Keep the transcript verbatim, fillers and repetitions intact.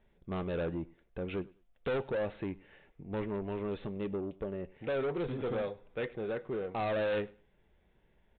máme radi. Takže toľko asi, možno, možno že som nebol úplne... No, dobre si to dal, pekne, ďakujem. Ale